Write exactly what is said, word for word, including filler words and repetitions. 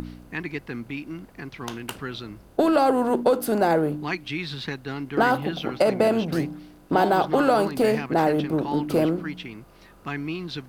and to get them beaten and thrown into prison. Ụlọ ruru otu narị like Jesus had done during his earthly ministry, mana ụlọ nke narị bụ nke m by means of